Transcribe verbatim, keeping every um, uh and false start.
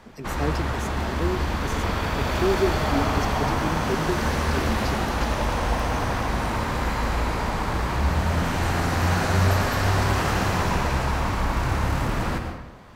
entfaltet es darin, dass es eine Vektoren wie das Protein bindet und aktiviert.